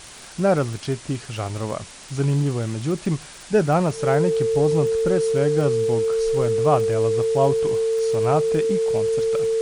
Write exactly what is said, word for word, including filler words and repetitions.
najrazličitijih žanrova. Zanimljivo je međutim da je danas Reineke poznat pre svega zbog svoje dva dela za flautu, sonate i koncerta.